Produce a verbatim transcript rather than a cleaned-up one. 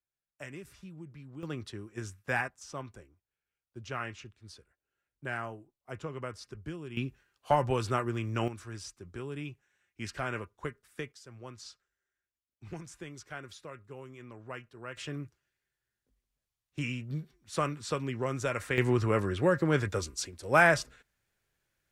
And if he would be willing to, is that something the Giants should consider? Now, I talk about stability. Harbaugh is not really known for his stability. He's kind of a quick fix, and once once things kind of start going in the right direction, he son, suddenly runs out of favor with whoever he's working with. It doesn't seem to last.